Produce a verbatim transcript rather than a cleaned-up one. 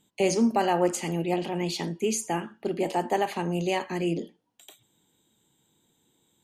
És un palauet senyorial renaixentista propietat de la família Aril.